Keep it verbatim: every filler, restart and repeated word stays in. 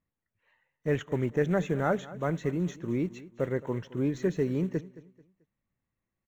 Els comitès nacionals van ser instruïts per reconstruir-se seguint